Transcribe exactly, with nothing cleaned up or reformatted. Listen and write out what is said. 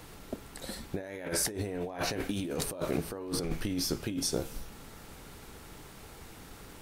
Now I gotta sit here and watch him eat a fucking frozen piece of pizza.